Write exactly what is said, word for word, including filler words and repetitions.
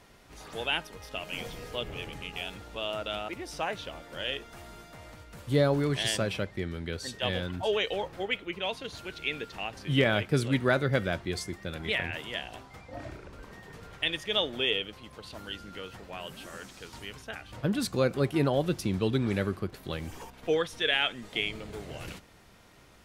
Well, that's what's stopping us from sludge waving again. But uh, we just Psyshock, right? Yeah, we always and, just Psyshock the Amoonguss. And, and... Oh wait, or or we we could also switch in the Tatsu. Yeah, because like, we'd rather have that be asleep than anything. Yeah, yeah. And it's gonna live if he for some reason goes for Wild Charge because we have a Sash. I'm just glad, like in all the team building, we never clicked Fling. Forced it out in game number one.